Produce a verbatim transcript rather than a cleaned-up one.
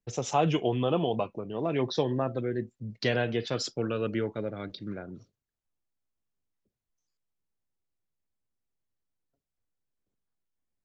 Mesela sadece onlara mı odaklanıyorlar yoksa onlar da böyle genel geçer sporlara da bir o kadar hakimler mi?